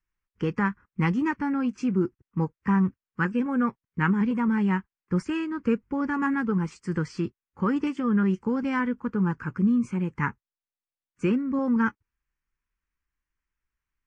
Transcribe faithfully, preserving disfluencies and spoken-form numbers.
下駄、なぎなたの一部、木管、揚げ物、鉛玉や土製の鉄砲玉などが出土し、小出城の遺構であることが確認された。全貌が